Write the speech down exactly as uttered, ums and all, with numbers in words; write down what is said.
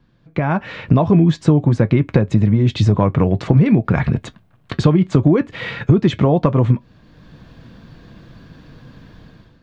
gegeben. Nach dem Auszug aus Ägypten hat es in der Wüste sogar Brot vom Himmel geregnet. So weit, so gut. Heute ist Brot aber auf dem